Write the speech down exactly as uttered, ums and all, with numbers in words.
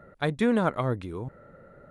I do not argue.